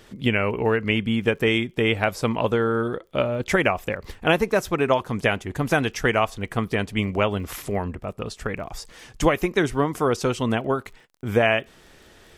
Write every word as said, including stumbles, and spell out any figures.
you know, or it may be that they, they have some other uh, trade-off there. And I think that's what it all comes down to. It comes down to trade-offs, and it comes down to being well-informed about those trade-offs. Do I think there's room for a social network that